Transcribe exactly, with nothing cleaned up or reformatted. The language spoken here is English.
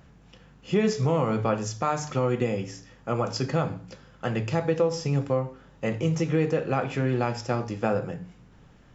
Here's more about his past glory days and what's to come under Capital Singapore, an integrated luxury lifestyle development.